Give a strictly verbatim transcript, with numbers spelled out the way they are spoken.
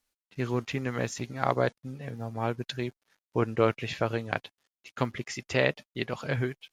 Die routinemäßigen Arbeiten im Normalbetrieb wurden deutlich verringert, die Komplexität jedoch erhöht.